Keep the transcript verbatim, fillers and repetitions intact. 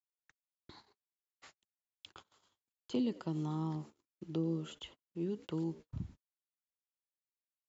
телеканал дождь ютуб